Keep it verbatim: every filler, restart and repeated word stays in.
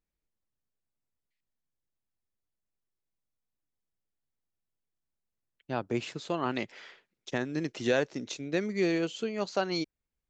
Ya beş yıl sonra hani kendini ticaretin içinde mi görüyorsun yoksa hani